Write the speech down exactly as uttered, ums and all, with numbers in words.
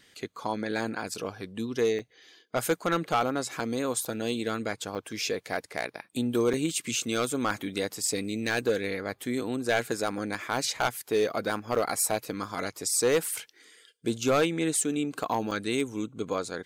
که کاملا از راه دوره و فکر کنم تا الان از همه استانهای ایران بچه ها توی شرکت کردن. این دوره هیچ پیش نیاز و محدودیت سنی نداره و توی اون ظرف زمان هشت هفته آدم ها رو از سطح مهارت صفر به جایی میرسونیم که آماده ورود به بازار